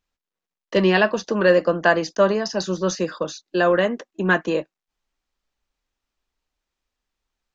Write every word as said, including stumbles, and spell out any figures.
Tenía la costumbre de contar historias a sus dos hijos, Laurent y Mathieu.